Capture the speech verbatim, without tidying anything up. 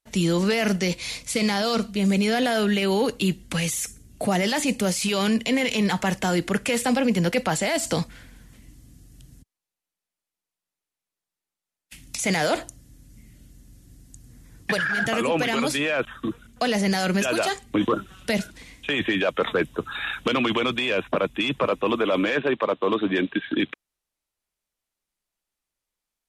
Partido Verde. Senador, bienvenido a la W y pues, ¿cuál es la situación en el en apartado y por qué están permitiendo que pase esto? Senador. Bueno, mientras Aló, recuperamos... Muy buenos días. Hola, senador, ¿me ya, escucha? Ya, muy bueno. Per... Sí, sí, ya, perfecto. Bueno, muy buenos días para ti, para todos los de la mesa y para todos los oyentes y